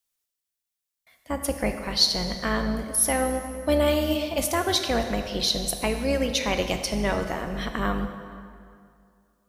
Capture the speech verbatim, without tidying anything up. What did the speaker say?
That's a great question. Um, so when I establish care with my patients, I really try to get to know them. Um,